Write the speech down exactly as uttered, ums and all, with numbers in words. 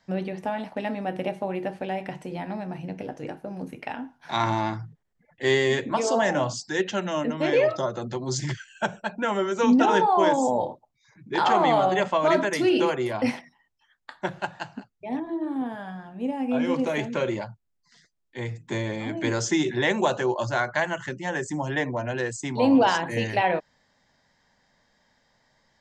Cuando yo estaba en la escuela, mi materia favorita fue la de castellano, me imagino que la tuya fue música. Ah, eh, más o Yo, menos. De hecho, no, ¿en no me serio? gustaba tanto música. No, me empezó a gustar después. No. De hecho, mi materia Oh, favorita plot era twist. historia. Ya, mira, qué A mí me gustaba interesante. historia. Este, Ay, pero sí, lengua, te- o sea, acá en Argentina le decimos lengua, no le decimos. lengua, sí, eh, claro.